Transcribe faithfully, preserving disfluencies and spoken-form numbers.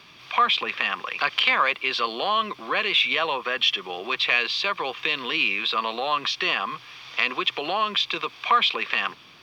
Parsley family. A carrot is a long reddish-yellow vegetable which has several thin leaves on a long stem and which belongs to the parsley family.